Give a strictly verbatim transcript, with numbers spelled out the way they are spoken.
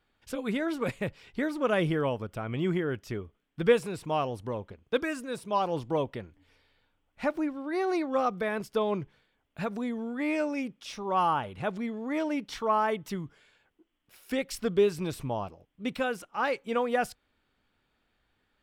So here's what, here's what I hear all the time, and you hear it too. The business model's broken. The business model's broken. Have we really, Rob Vanstone, have we really tried? Have we really tried to fix the business model? Because I, you know, yes,